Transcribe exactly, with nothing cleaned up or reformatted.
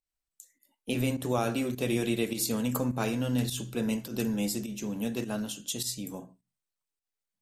Eventuali ulteriori revisioni compaiono nel supplemento del mese di giugno dell'anno successivo.